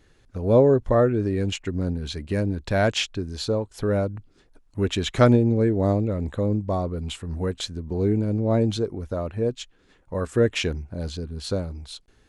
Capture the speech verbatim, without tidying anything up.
The lower part of the instrument is again attached to the silk thread, which is cunningly wound on coned bobbins from which the balloon unwinds it without hitch or friction as it ascends.